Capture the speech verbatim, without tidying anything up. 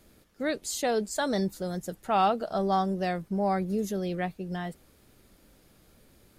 Groups showed some influence of prog along their more usually recognized.